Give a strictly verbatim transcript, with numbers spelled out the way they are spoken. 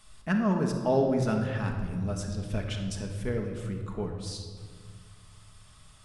M O is always unhappy unless his affections have fairly free course.